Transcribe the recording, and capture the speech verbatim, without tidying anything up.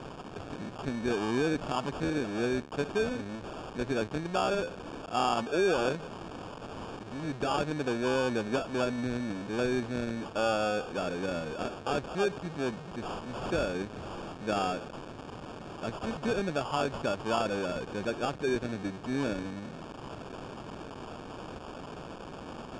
it can get really complicated really quickly if you like think about it. Um, or you dive into the world of gut blending, glazing, uh, yada yada. I, I've heard people just say that, like, just get into the hard stuff, yada yada, because like, that's what you're going to be doing